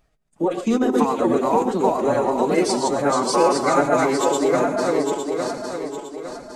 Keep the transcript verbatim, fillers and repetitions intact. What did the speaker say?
What human father would often look at on the basis of how